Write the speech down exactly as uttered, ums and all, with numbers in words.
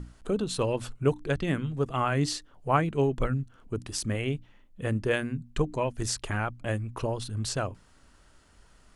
Kutuzov looked at him with eyes wide open with dismay, and then took off his cap and crossed himself.